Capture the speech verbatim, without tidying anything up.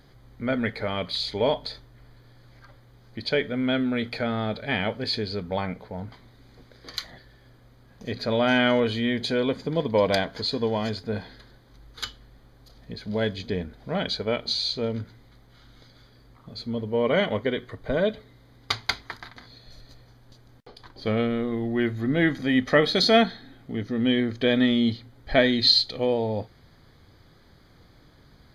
memory card slot. You take the memory card out, this is a blank one, it allows you to lift the motherboard out, because otherwise the it's wedged in. Right, so that's um, that's the motherboard out. I'll get it prepared. So we've removed the processor, we've removed any paste or